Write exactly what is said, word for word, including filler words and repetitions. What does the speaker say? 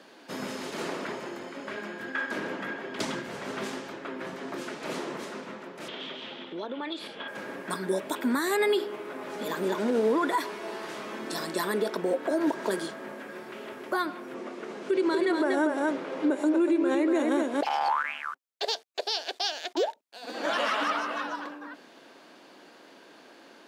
Waduh manis, Bang Bopak kemana nih? Hilang-hilang mulu dah. Jangan-jangan dia kebawa ombak lagi. Bang, lu di mana bang? Bang, bang lu di mana?